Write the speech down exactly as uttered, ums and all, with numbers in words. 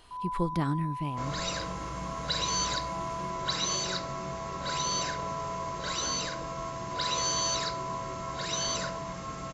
He pulled down her veil.